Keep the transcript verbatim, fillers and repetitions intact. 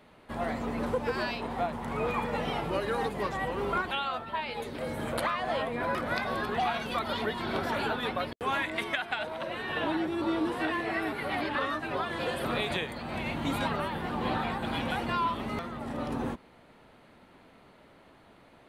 All right. Bye. Bye. Well, you're on the bus. Oh, Paige. Riley. What? A J. He's